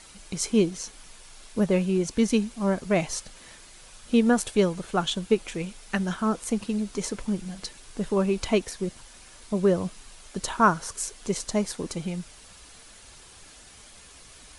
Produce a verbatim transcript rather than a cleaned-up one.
is his, whether he is busy or at rest. He must feel the flush of victory and the heart-sinking of disappointment before he takes with a will the tasks distasteful to him.